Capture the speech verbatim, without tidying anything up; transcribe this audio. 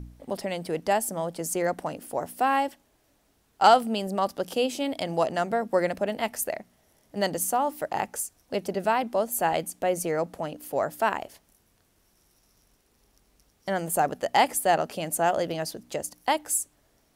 we'll turn into a decimal, which is zero point four five. Of means multiplication, and what number? We're going to put an x there. And then to solve for x, we have to divide both sides by zero point four five. And on the side with the x, that'll cancel out, leaving us with just x.